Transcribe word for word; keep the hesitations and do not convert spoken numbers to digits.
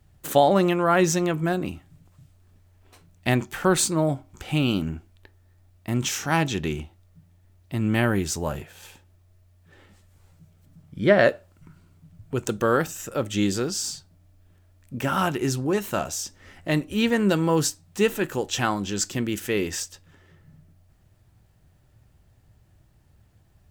falling and rising of many, and personal pain and tragedy in Mary's life. Yet, with the birth of Jesus, God is with us, and even the most difficult challenges can be faced